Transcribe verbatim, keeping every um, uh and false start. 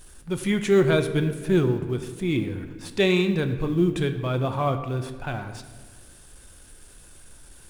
The future has been filled with fear, stained and polluted by the heartless past.